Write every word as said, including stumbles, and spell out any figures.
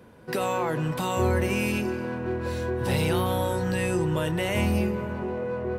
Garden party, they all knew my name.